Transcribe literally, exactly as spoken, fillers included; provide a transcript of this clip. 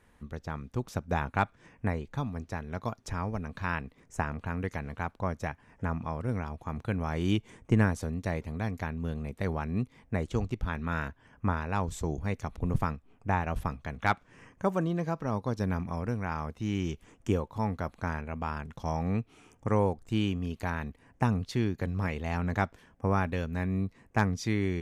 ประจำทุกสัปดาห์ครับในค่ำวันจันทร์แล้วก็เช้าวันอังคารสามครั้งด้วยกันนะครับก็จะนำเอาเรื่องราวความเคลื่อนไหวที่น่าสนใจทางด้านการเมืองในไต้หวันในช่วงที่ผ่านมามาเล่าสู่ให้กับคุณผู้ฟังได้รับฟังกันครับครับวันนี้นะครับเราก็จะนำเอาเรื่องราวที่เกี่ยวข้องกับการระบาดของโรคที่มีการตั้งชื่อกันใหม่แล้วนะครับเพราะว่าเดิมนั้นตั้งชื่อ